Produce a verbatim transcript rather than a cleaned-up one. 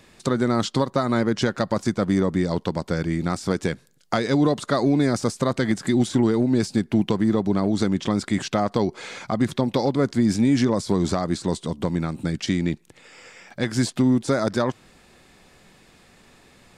Stredená štvrtá najväčšia kapacita výroby autobatérií na svete. Aj Európska únia sa strategicky usiluje umiestniť túto výrobu na území členských štátov, aby v tomto odvetví znížila svoju závislosť od dominantnej Číny. Existujúce a ďalšie